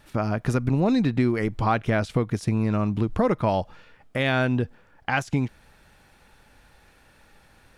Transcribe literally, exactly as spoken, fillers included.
because uh, I've been wanting to do a podcast focusing in on Blue Protocol and asking